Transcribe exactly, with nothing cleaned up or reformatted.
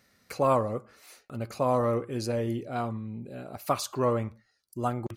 Claro. And a Claro is a, um, a fast-growing language